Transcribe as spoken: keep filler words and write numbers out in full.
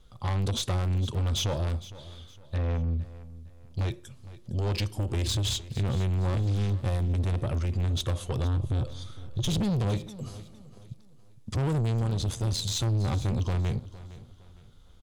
understand on a sort of um, like logical basis, you know what I mean? Like, mm-hmm. um, been doing a bit of reading and stuff like that, but it's just been like, probably the main one is if this is something that I think is going to make